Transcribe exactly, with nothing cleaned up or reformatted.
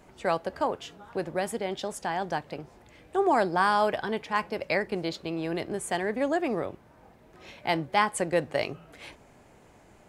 throughout the coach with residential style ducting. No more loud, unattractive air conditioning unit in the center of your living room. And that's a good thing.